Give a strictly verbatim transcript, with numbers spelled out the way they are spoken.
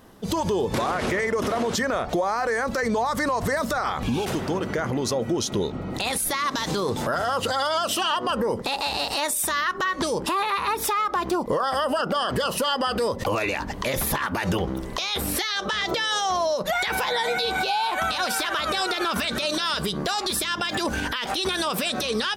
Tudo. Vaqueiro Tramontina, quarenta e nove reais e noventa centavos. Locutor Carlos Augusto. É sábado. É, é sábado. É, é, é sábado. É, é sábado. É, é verdade, é sábado. Olha, é sábado. É sábado. Tá falando de quê? É o Sabadão da noventa e nove. Todo sábado, aqui na noventa e nove.